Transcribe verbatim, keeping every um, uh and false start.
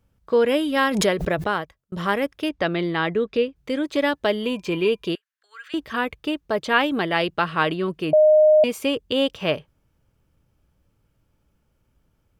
कोरैयार जलप्रपात भारत के तमिलनाडु के तिरुचिरापल्ली जिले के पूर्वी घाट के पचाईमलाई पहाड़ियों के में से एक है।